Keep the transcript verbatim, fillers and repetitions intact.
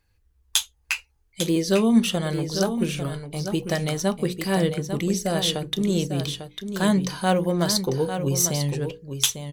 Erizooba omushana niguza kujwa empeta neeza kuhika ahari diguri za ashatu n'ibiri kandi hariho amasiko g'okugwisa enjura.